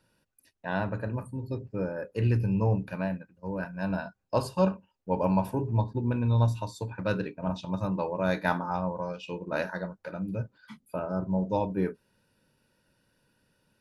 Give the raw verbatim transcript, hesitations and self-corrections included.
يعني انا بكلمك في نقطه آه، قله النوم كمان، اللي هو يعني انا اسهر وابقى المفروض مطلوب مني ان انا اصحى الصبح بدري كمان، عشان مثلا لو ورايا جامعه، ورايا شغل، اي حاجه من الكلام ده. فالموضوع بيبقى